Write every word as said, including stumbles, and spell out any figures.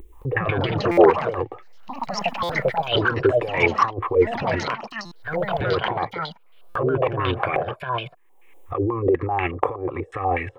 Now the winter war held. The winter's day halfway spent. No attack. A walking man fell. A wounded man quietly sighs.